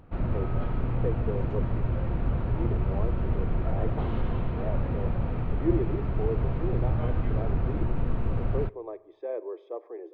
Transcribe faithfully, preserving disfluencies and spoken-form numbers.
Take care of what you didn't want to, what you had. Yeah, so the beauty of these pools is really not much you have to do. The first one, like you said, where suffering is